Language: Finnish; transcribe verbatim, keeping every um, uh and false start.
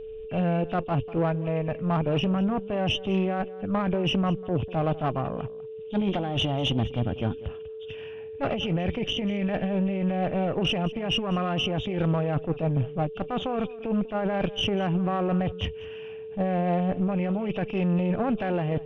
ää, tapahtua niin mahdollisimman nopeasti ja mahdollisimman puhtaalla tavalla. No minkälaisia esimerkkejä voit antaa? No esimerkiksi niin, niin useampia suomalaisia firmoja, kuten vaikkapa Fortum tai Wärtsilä, Valmet, monia muitakin, niin on tällä hetkellä